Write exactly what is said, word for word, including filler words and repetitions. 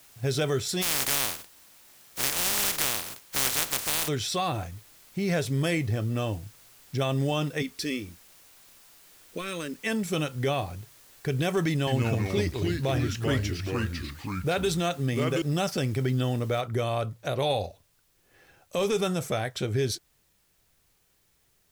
has ever seen God, the only God who is at the Father's side, he has made him known. John one eighteen. While an infinite God could never be known, known completely, completely by his creatures, by his creatures. That does not mean that, that nothing can be known about God at all, other than the facts of his